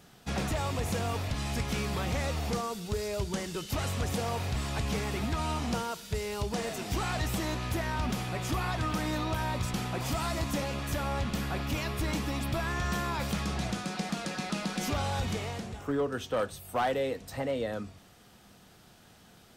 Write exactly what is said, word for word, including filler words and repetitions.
I tell myself to keep my head from reeling, don't trust myself, I can't ignore my feelings. I try to sit down, I try to relax, I try to take time, I can't take things back. Try and... Pre-order starts Friday at ten A M